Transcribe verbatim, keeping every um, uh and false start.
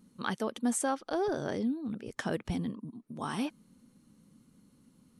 I thought to myself, oh, I don't want to be a codependent wife.